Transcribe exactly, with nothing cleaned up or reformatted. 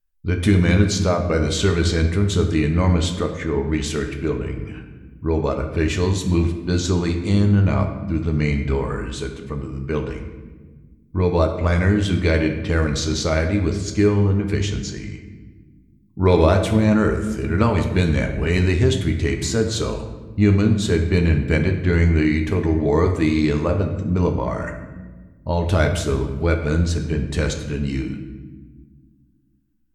The two men had stopped by the service entrance of the enormous structural research building. Robot officials moved busily in and out through the main doors at the front of the building. Robot planners who guided Terran society with skill and efficiency. Robots ran Earth. It had always been that way. The history tapes said so. Humans had been invented during the total war of the eleventh Millibar. All types of weapons had been tested and used.